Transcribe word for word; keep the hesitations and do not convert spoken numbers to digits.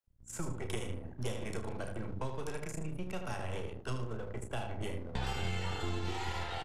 Su pequeña, ya ha querido compartir un poco de lo que significa para él todo lo que está viviendo.